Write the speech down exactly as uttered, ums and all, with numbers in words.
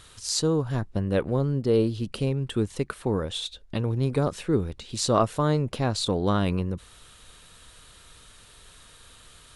It so happened that one day he came to a thick forest, and when he got through it, he saw a fine castle lying in the